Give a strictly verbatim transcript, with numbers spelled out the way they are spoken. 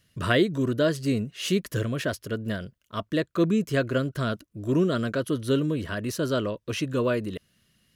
भाई गुरदासजीन शीख धर्मशास्त्रज्ञान, आपल्या 'कबीत' ह्या ग्रंथांत गुरू नानकाचो जल्म ह्या दिसा जालो अशी गवाय दिल्या.